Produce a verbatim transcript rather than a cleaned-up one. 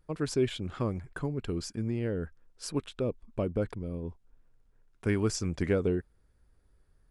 Conversation hung comatose in the air, switched up by Bechamel. They listened together.